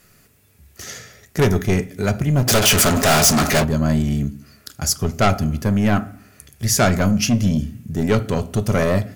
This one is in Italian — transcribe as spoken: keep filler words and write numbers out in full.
Credo che la prima traccia fantasma che abbia mai ascoltato in vita mia risalga a un C D degli otto otto tre